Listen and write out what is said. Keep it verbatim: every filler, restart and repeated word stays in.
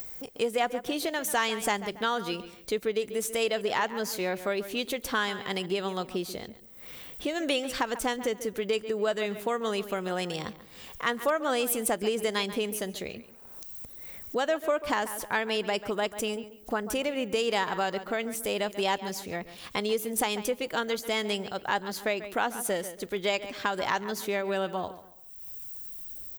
is the application of science and technology to predict the state of the atmosphere for a future time and a given location. Human beings have attempted to predict the weather informally for millennia, and formally since at least the nineteenth century. Weather forecasts are made by collecting quantitative data about the current state of the atmosphere and using scientific understanding of atmospheric processes to project how the atmosphere will evolve.